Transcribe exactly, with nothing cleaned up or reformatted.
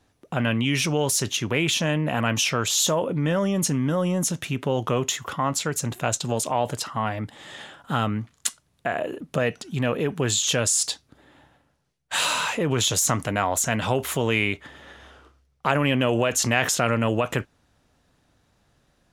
an unusual situation, and I'm sure so millions and millions of people go to concerts and festivals all the time. Um, uh, but, you know, it was just, it was just something else. And hopefully, I don't even know what's next. I don't know what could